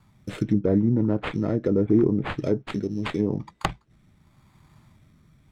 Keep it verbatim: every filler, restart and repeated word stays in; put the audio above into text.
für die Berliner Nationalgalerie und das Leipziger Museum.